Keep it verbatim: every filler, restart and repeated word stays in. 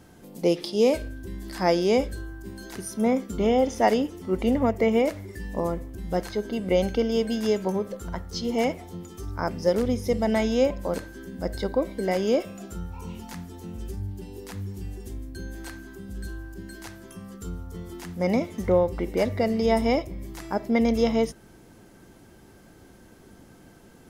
देखिए, खाइए, इसमें ढेर सारी प्रोटीन होते हैं और बच्चों की ब्रेन के लिए भी ये बहुत अच्छी है। आप ज़रूर इसे बनाइए और बच्चों को खिलाइए। मैंने डो प्रिपेयर कर लिया है। अब मैंने लिया है